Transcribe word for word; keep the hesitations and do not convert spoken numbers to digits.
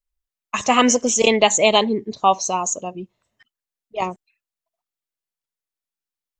Ach, da haben sie gesehen, dass er dann hinten drauf saß, oder wie? Ja.